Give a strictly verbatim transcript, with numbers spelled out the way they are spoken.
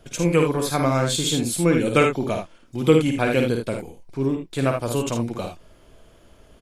총격으로 사망한 시신 이십팔 구가 무더기 발견됐다고 부르키나파소 정부가